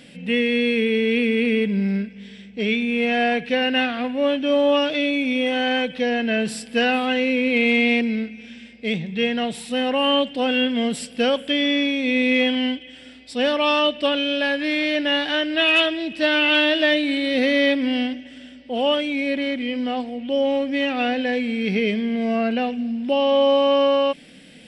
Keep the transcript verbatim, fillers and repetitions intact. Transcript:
الدين إياك نعبد وإياك نستعين اهدنا الصراط المستقيم صراط الذين أنعمت عليهم غير المغضوب عليهم ولا الضالين.